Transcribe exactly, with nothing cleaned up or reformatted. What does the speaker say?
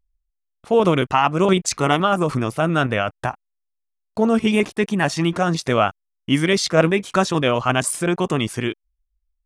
フォードル・パーブロイチ・カラマーゾフの三男であった。この悲劇的な死に関しては、いずれしかるべき箇所でお話しすることにする。